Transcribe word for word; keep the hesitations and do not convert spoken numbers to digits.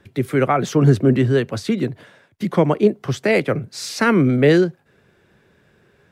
de føderale sundhedsmyndigheder i Brasilien, de kommer ind på stadion sammen med